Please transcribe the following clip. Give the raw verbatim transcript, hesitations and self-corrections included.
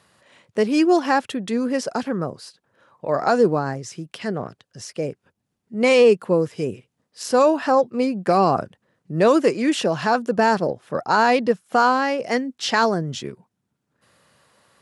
that he will have to do his uttermost, or otherwise he cannot escape. Nay, quoth he, so help me God, know that you shall have the battle, for I defy and challenge you.